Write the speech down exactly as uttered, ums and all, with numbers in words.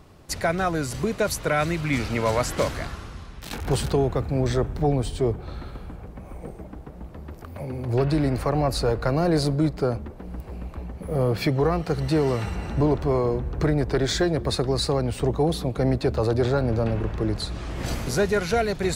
каналы сбыта в страны Ближнего Востока. После того, как мы уже полностью владели информацией о канале сбыта, фигурантах дела, было принято решение по согласованию с руководством комитета о задержании данной группы лиц. Задержали преступников.